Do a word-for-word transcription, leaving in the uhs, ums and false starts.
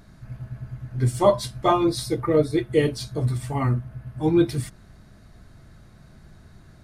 The fox pounced across the edge of the farm, only to